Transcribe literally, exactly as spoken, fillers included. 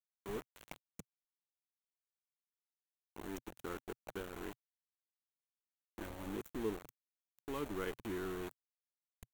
or you can charge up the battery. Now on this little plug right here is